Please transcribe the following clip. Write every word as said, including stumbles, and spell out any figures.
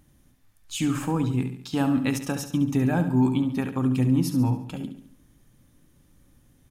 Ĉiufoje, kiam estas interago inter organismo kaj